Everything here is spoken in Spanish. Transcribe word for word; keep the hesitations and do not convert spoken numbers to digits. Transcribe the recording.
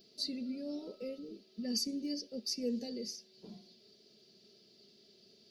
Sirvió en las Indias Occidentales.